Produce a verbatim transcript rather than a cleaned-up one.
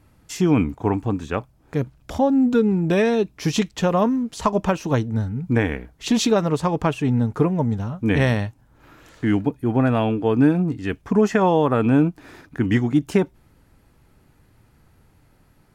쉬운 그런 펀드죠. 그러니까 펀드인데 주식처럼 사고 팔 수가 있는. 네. 실시간으로 사고 팔 수 있는 그런 겁니다. 네. 예. 요번, 요번에 나온 거는 이제 프로쉐어라는 그 미국 이티에프